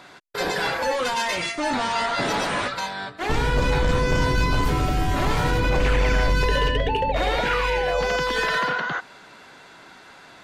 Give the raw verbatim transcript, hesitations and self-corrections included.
Coca-Cola espuma.